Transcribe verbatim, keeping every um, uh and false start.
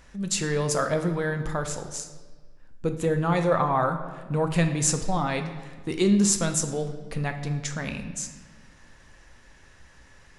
Materials are everywhere in parcels, but there neither are, nor can be supplied, the indispensable connecting trains.